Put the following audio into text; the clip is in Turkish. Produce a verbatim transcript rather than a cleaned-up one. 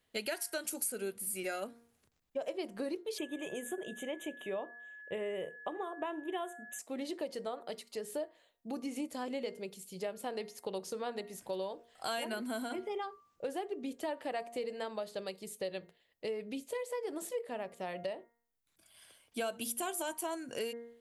Ya gerçekten çok sarıyor dizi ya. Ya evet, garip bir şekilde insanı içine çekiyor. Ee, ama ben biraz psikolojik açıdan açıkçası bu diziyi tahlil etmek isteyeceğim. Sen de psikologsun, ben de psikoloğum. Yani Aynen ha. mesela özellikle Bihter karakterinden başlamak isterim. Ee, Bihter sence nasıl bir karakterdi? Ya Bihter zaten